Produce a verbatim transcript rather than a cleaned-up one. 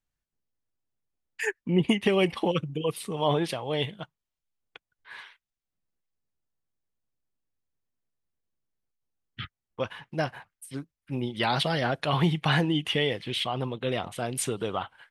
你一天会脱很多次吗？我就想问一下。不，那只你牙刷牙膏一般一天也就刷那么个两三次，对吧？